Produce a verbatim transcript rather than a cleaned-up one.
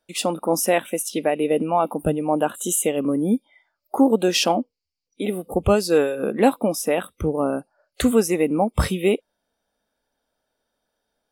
production de concerts, festivals, événements, accompagnement d'artistes, cérémonies, cours de chant. Ils vous proposent euh, leurs concerts pour euh, tous vos événements privés.